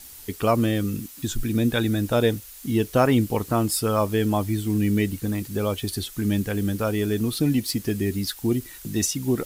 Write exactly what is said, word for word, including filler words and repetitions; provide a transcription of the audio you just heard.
reclame și suplimente alimentare, e tare important să avem avizul unui medic înainte de la aceste suplimente alimentare. Ele nu sunt lipsite de riscuri. Desigur,